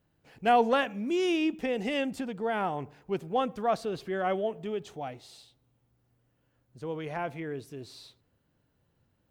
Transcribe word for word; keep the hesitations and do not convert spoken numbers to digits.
Now let me pin him to the ground with one thrust of the spear. I won't do it twice. And so what we have here is this